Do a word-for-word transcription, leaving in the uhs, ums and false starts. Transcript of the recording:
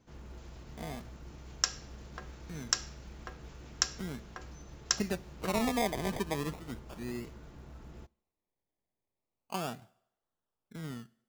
근데 다른 거만 안 했었나 그럴 수도 있지. 어. 응.